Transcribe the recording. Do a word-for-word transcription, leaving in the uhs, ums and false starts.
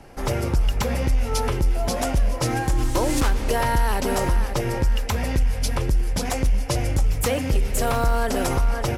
Oh my God, oh. Take it all, oh.